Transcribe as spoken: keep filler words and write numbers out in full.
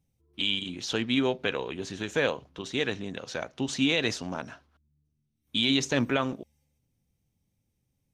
Y soy vivo, pero yo sí soy feo. Tú sí eres linda, o sea, tú sí eres humana. Y ella está en plan,